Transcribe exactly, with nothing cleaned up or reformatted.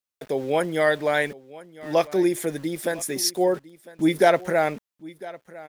at the one yard line. Luckily for the defense, they scored. We've got to put on. We've got to put on.